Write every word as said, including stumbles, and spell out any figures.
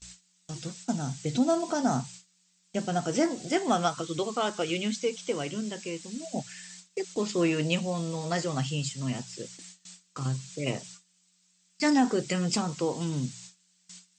あ、どこかな、ベトナムかな。やっぱなんか全部、全部はなんかどこからか輸入してきてはいるんだけれども、結構そういう日本の同じような品種のやつがあって、じゃなくてもちゃんと、うん、